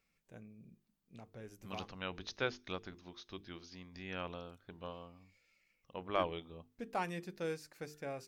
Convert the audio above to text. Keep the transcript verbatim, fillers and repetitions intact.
ten na P S dwa. Może to miał być test dla tych dwóch studiów z Indii, ale chyba oblały go. Pytanie, czy to jest kwestia